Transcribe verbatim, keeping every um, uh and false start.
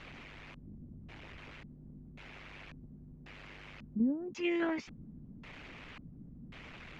猟銃をし